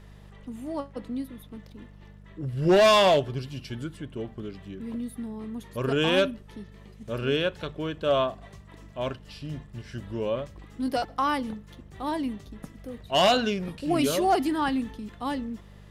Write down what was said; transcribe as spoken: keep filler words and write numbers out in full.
Вот, внизу смотри. Вау, подожди, что это за цветок, подожди. Я не знаю, может это Ред какой-то арчи, нифига. Ну да, аленький, аленький цветочек. Аленький. Ой, еще один аленький, аленький.